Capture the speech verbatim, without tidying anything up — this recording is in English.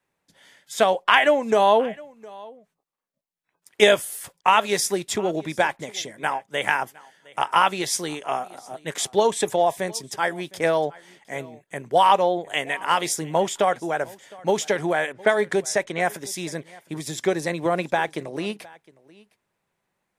So I don't know. I don't know if obviously Tua will be back next year. Now they have uh, obviously uh, an explosive offense in Tyreek Hill and and Waddle, and then obviously Mostert, who had a Mostert who had a very good second half of the season. He was as good as any running back in the league.